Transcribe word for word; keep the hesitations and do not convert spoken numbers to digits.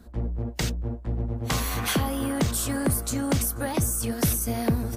How you choose to express yourself,